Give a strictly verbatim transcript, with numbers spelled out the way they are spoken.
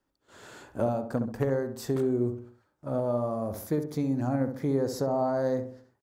uh, compared to uh, fifteen hundred P S I